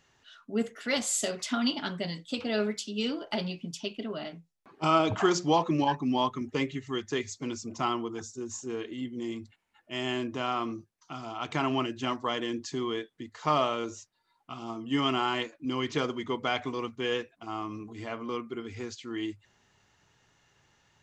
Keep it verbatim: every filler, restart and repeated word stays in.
with Chris. So Tony, I'm going to kick it over to you and you can take it away. Uh, Chris, welcome, welcome, welcome. Thank you for taking, spending some time with us this uh, evening. And um, uh, I kind of want to jump right into it because um, you and I know each other. We go back a little bit. Um, we have a little bit of a history.